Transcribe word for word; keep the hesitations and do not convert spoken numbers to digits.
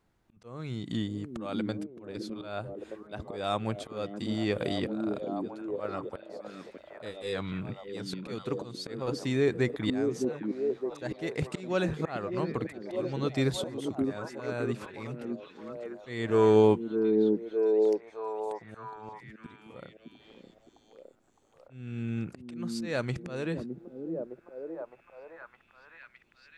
montón y, y probablemente por eso la- las cuidaba mucho a ti y a, y a tu hermana, pues. Eh, em, pienso que otro consejo así de, de crianza, o sea, es que, es que igual es raro, ¿no? Porque todo el mundo tiene su, su crianza diferente, pero, ¿cómo, cómo te explico? A ver. Mm, es que no sé, a mis padres,